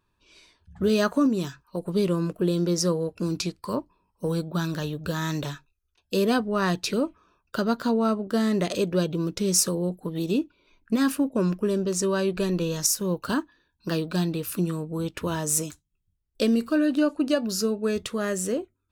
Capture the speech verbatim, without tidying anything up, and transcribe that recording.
lwe yakomya okubeera omukulembeze ow'oku ntikko ow'eggwanga Uganda. Era bw'atyo Kabaka wa Buganda Edward Muteesa owookubiri n'afuuka omukulembeze wa Uganda eyasooka nga Uganda efunye obwetwaze. Emikolo gy'okujaguza obwetwaze